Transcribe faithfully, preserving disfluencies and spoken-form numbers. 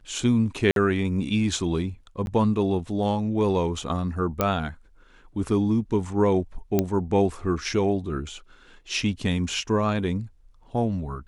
Soon carrying easily a bundle of long willows on her back, with a loop of rope over both her shoulders, she came striding homeward.